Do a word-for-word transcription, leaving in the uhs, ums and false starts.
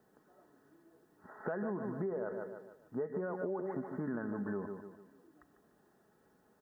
Салют, Сбер, я тебя очень сильно люблю.